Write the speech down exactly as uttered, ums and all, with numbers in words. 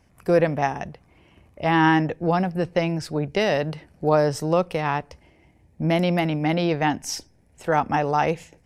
good and bad. And one of the things we did was look at many, many, many events throughout my life